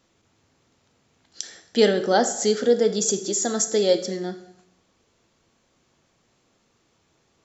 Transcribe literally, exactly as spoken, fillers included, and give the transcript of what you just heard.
Первый класс, цифры до десяти самостоятельно.